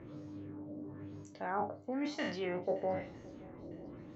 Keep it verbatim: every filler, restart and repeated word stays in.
Так, семьдесят девять опять.